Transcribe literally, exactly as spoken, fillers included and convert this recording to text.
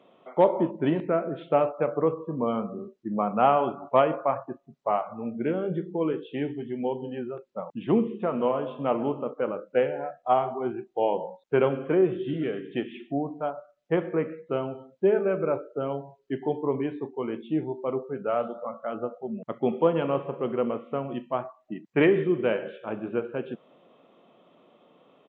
A COP trinta está se aproximando e Manaus vai participar num grande coletivo de mobilização. Junte-se a nós na luta pela terra, águas e povos. Serão três dias de escuta, reflexão, celebração e compromisso coletivo para o cuidado com a casa comum. Acompanhe a nossa programação e participe. três do dez às dezessete horas.